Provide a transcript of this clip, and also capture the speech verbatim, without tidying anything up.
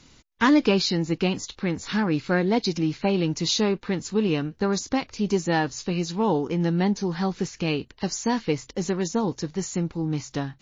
Allegations against Prince Harry for allegedly failing to show Prince William the respect he deserves for his role in the mental health escape have surfaced as a result of the Simple Mister